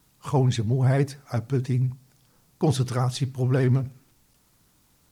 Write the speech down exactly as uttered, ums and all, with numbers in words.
chronische moeheid, uitputting, concentratieproblemen.